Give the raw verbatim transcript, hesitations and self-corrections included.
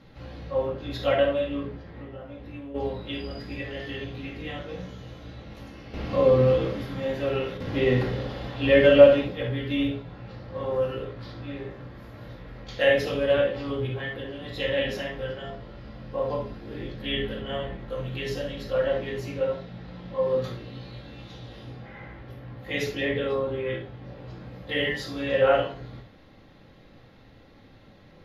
और स्काडा में जो प्रोग्रामिंग थी वो एक मंथ के लिए मैंने ट्रेनिंग की थी यहाँ पे। और इसमें सर ये लेडर लॉजिक, एफबीटी और ये टैग्स वगैरह जो डिफाइन करना है, चैनल असाइन करना, पॉपअप क्रिएट करना, कम्युनिकेशन स्काडा पीएलसी का, और फेस प्लेट और ये ट्रेंड्स हुए, अलार्म